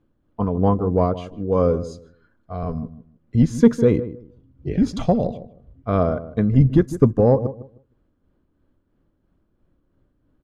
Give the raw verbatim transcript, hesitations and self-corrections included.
on a longer watch was um, he's six eight. Yeah. He's tall. Uh, and he gets the ball.